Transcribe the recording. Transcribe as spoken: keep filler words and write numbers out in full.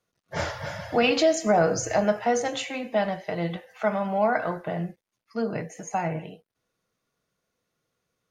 Wages rose and the peasantry benefited from a more open, fluid society.